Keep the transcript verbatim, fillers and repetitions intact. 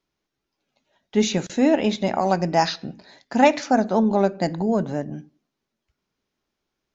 De sjauffeur is nei alle gedachten krekt foar it ûngelok net goed wurden.